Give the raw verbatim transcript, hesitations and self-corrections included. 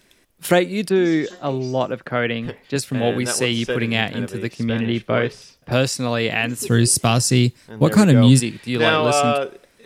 Freight, you do a lot of coding, just from what we see you putting out into the community, both personally and through Sparsy. What kind of music do you now, like listen to? Uh,